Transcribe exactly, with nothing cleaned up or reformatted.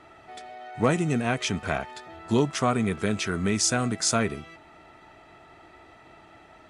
Writing an action-packed, globe-trotting adventure may sound exciting.